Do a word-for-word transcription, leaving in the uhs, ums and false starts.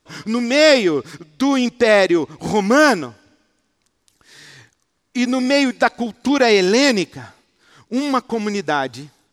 no meio do Império Romano e no meio da cultura helênica, uma comunidade